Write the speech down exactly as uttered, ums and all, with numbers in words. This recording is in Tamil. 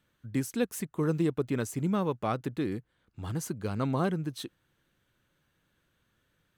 டிஸ்லெக்ஸிக் குழந்தைய பத்தின சினிமாவ பாத்துட்டு மனசு கனமா இருந்துச்சு.